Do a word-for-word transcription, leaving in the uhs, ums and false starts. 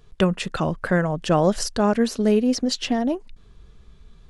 Don't you call Colonel Jolliffe's daughters ladies, Miss Channing?"